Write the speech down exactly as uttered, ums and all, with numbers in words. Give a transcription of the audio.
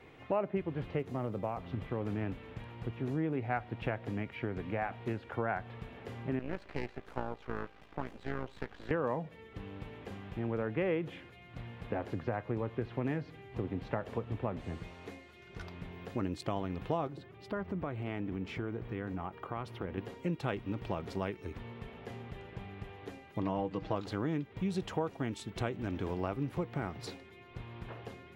A lot of people just take them out of the box and throw them in, but you really have to check and make sure the gap is correct. And in this case, it calls for zero point zero six zero, and with our gauge, that's exactly what this one is, so we can start putting the plugs in. When installing the plugs, start them by hand to ensure that they are not cross-threaded, and tighten the plugs lightly. When all of the plugs are in, use a torque wrench to tighten them to eleven foot-pounds.